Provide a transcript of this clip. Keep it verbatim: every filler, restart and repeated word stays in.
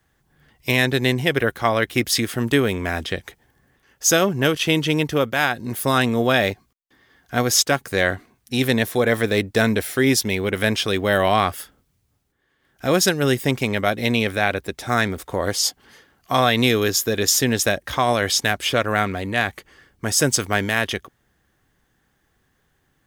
And an inhibitor collar keeps you from doing magic. So, no changing into a bat and flying away. I was stuck there, even if whatever they'd done to freeze me would eventually wear off. I wasn't really thinking about any of that at the time, of course. All I knew is that as soon as that collar snapped shut around my neck, my sense of my magic